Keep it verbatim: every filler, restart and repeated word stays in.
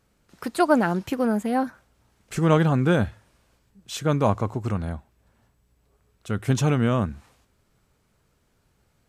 그쪽은 안 피곤하세요? 피곤하긴 한데 시간도 아깝고 그러네요. 저 괜찮으면